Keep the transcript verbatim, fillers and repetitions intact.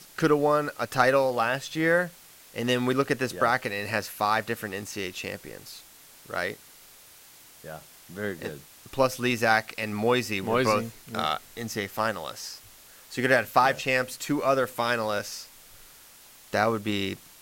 could have won a title last year, and then we look at this yeah. bracket and it has five different N C A A champions, right? Yeah, very good. And plus Lezak and Moisey were Moisey. both yeah. uh, N C A A finalists. So you could have had five yeah. champs, two other finalists. That would be